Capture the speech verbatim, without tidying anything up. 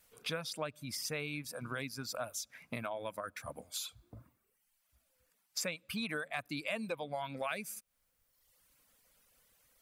just like he saves and raises us in all of our troubles. Saint Peter, at the end of a long life,